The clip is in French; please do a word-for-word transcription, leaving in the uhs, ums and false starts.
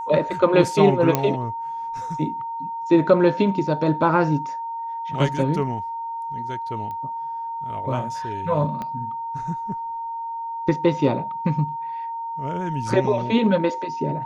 Ouais, c'est comme le film, le film. Euh... C'est comme le film qui s'appelle Parasite. Je sais ouais, pas si exactement. Exactement. Alors ouais. là, c'est. Non, c'est spécial. Ouais, mais Très bon ont... film, mais spécial.